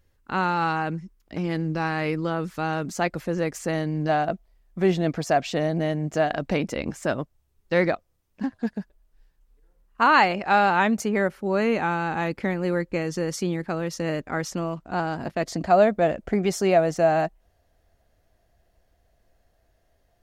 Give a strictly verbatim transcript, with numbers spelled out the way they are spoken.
Um, and I love uh, psychophysics and uh, vision and perception and uh, painting. So there you go. Hi, uh, I'm Tahira Foy. Uh, I currently work as a senior colorist at Arsenal uh, Effects and Color, but previously I was a